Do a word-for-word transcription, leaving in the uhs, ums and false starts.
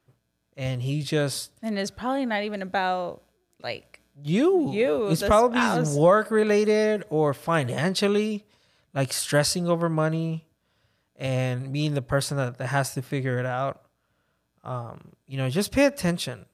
And he just... And it's probably not even about, like... You. You. It's probably spouse. work-related or financially, like stressing over money and being the person that, that has to figure it out. Um, you know, just pay attention.